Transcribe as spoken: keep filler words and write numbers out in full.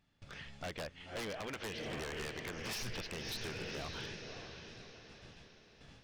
Okay, anyway, I'm going to finish this video here because this is just getting stupid now.